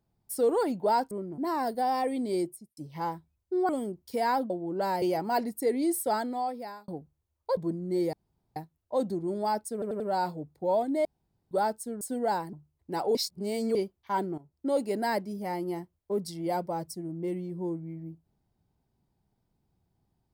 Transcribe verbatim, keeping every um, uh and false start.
soro igwe atụrụ na-agagharị n'etiti ha. Nwa atụrụ nke aghọworo ya malitere iso anụ ọhịa ahụ. Ọ bụ nne ya. O duru nwa atụrụ ahụ pụọ n'igwe atụrụ a na onye ha nọ. N'oge na-adịghị anya, o jiri ya bụ atụrụ mere ihe oriri.